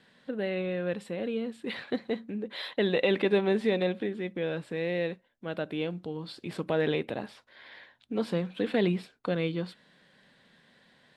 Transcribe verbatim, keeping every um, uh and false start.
de ver series. El, el que te mencioné al principio de hacer matatiempos y sopa de letras. No sé, soy feliz con ellos.